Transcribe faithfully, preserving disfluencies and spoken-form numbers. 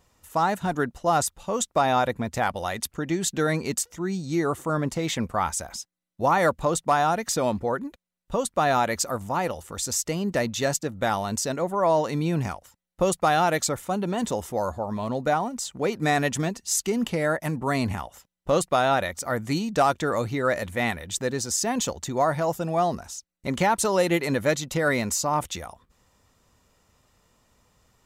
five hundred plus postbiotic metabolites produced during its three-year fermentation process. Why are postbiotics so important? Postbiotics are vital for sustained digestive balance and overall immune health. Postbiotics are fundamental for hormonal balance, weight management, skin care, and brain health. Postbiotics are the Doctor Ohhira advantage that is essential to our health and wellness. Encapsulated in a vegetarian soft gel,